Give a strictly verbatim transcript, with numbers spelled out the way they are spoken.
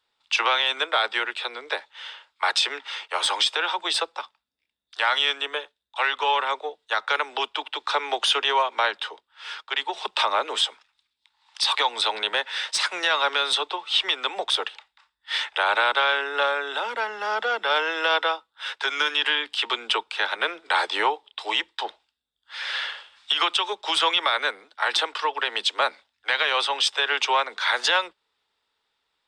주방에 있는 라디오를 켰는데 마침 여성시대를 하고 있었다. 양희은님의 걸걸하고 약간은 무뚝뚝한 목소리와 말투, 그리고 호탕한 웃음. 서경석님의 상냥하면서도 힘있는 목소리. 라라랄랄라랄라랄라라 듣는 이를 기분 좋게 하는 라디오 도입부. 이것저것 구성이 많은 알찬 프로그램이지만 내가 여성시대를 좋아하는 가장